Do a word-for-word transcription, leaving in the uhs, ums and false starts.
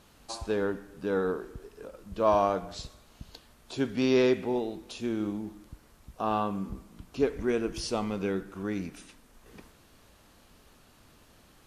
their their dogs to be able to um, get rid of some of their grief.